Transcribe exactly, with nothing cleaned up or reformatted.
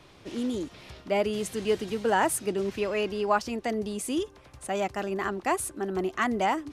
Ini dari Studio tujuh belas Gedung V O A di Washington D C, saya Karlina Amkas menemani Anda